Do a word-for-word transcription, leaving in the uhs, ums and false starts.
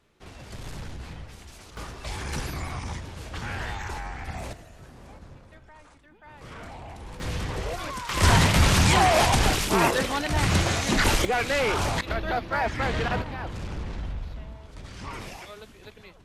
There's one in there. You got a nade. Start, start fast, fast. Get out of the house. Oh, look, look at me.